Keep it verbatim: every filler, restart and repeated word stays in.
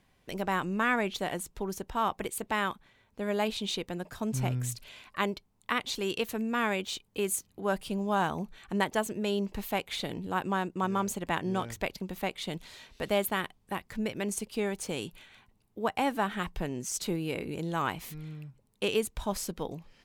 about marriage that has pulled us apart, but it's about the relationship and the context. Mm. And actually, if a marriage is working well, and that doesn't mean perfection, like my my mum yeah. said about not yeah. expecting perfection, but there's that that commitment and security. Whatever happens to you in life, mm. it is possible.